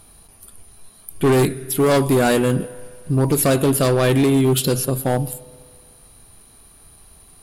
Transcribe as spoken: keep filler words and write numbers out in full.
Today, throughout the island, motorcycles are widely used as a form